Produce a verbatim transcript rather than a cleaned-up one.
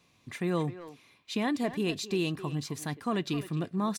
Montreal. She earned her PhD in cognitive psychology from McMaster